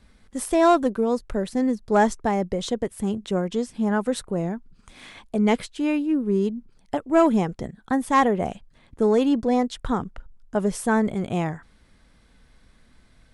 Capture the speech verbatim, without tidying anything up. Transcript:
The sale of the girl's person is blessed by a bishop at Saint George's, Hanover Square. And next year you read, at Roehampton, on Saturday, the Lady Blanche Pump of a son and heir.